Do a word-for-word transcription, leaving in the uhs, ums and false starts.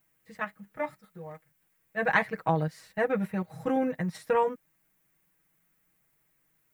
Het is eigenlijk een prachtig dorp. We hebben eigenlijk alles. We hebben veel groen en strand.